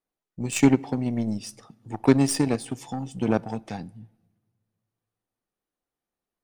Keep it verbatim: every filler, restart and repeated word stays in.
Monsieur le Premier ministre, vous connaissez la souffrance de la Bretagne.